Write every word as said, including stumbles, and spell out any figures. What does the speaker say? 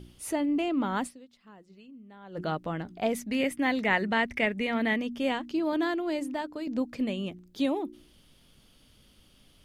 Sunday ਮਾਸ ਵਿੱਚ ਹਾਜ਼ਰੀ ਨਾ ਲਗਾ ਪਾਉਣਾ। ਐਸ ਬੀ ਐਸ ਨਾਲ ਗੱਲਬਾਤ ਕਰਦਿਆਂ ਉਹਨਾਂ ਨੇ ਕਿਹਾ ਕਿ ਉਹਨਾਂ ਨੂੰ ਇਸ ਦਾ ਕੋਈ ਦੁੱਖ ਨਹੀਂ ਹੈ। ਕਿਉਂ?